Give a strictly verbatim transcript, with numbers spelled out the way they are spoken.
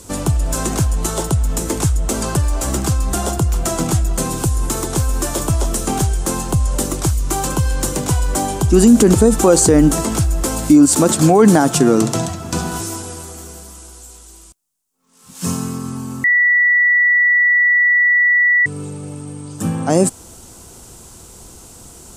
Choosing twenty-five percent feels much more natural. I have